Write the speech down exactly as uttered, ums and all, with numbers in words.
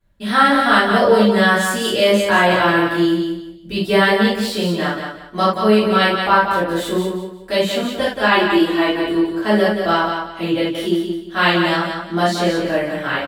ꯏꯍꯥꯟ ꯍꯥꯟꯕ ꯑꯣꯏꯅ ꯁꯤ ꯑꯦꯁ ꯑꯥꯏ ꯑꯥꯔꯒꯤ ꯕꯤꯒ꯭ꯌꯥꯅꯤꯛꯁꯤꯡꯅ ꯃꯈꯣꯏ ꯃꯥꯏ ꯄꯥꯛꯇ꯭ꯔꯕꯁꯨ ꯀꯩꯁꯨꯝꯇ ꯀꯥꯏꯗꯦ ꯍꯥꯏꯕꯗꯨ ꯈꯜꯂꯛꯄ ꯍꯩꯔꯛꯈꯤ ꯍꯥꯏꯅ ꯃꯥꯁꯦꯜꯀꯔꯅ ꯍꯥꯏ꯫